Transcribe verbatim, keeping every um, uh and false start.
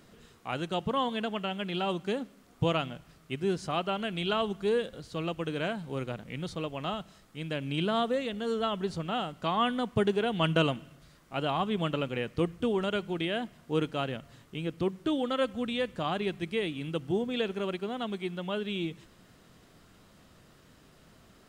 அதுக்கப்புறம் அவங்க என்ன பண்ணுறாங்க, நிலாவுக்கு போகிறாங்க. இது சாதாரண நிலாவுக்கு சொல்லப்படுகிற ஒரு காரணம். இன்னும் சொல்லப்போனால் இந்த நிலாவே என்னது தான் அப்படின்னு சொன்னால் காணப்படுகிற மண்டலம், அது ஆவி மண்டலம் கிடையாது, தொட்டு உணரக்கூடிய ஒரு காரியம். இங்கே தொட்டு உணரக்கூடிய காரியத்துக்கே இந்த பூமியில் இருக்கிற வரைக்கும் தான் நமக்கு இந்த மாதிரி